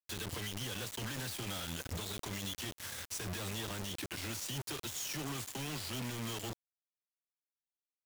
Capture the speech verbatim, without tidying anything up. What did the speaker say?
cet après-midi à l'Assemblée nationale. Dans un communiqué, cette dernière indique, je cite, « Sur le fond, je ne me